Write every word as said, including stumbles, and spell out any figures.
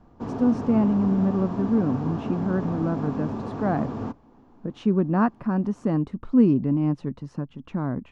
still standing in the middle of the room when she heard her lover thus described, but she would not condescend to plead in answer to such a charge.